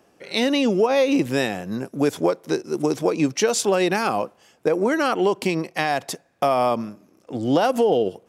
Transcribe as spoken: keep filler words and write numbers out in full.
Any way, then, with what the, with what you've just laid out, that we're not looking at um, level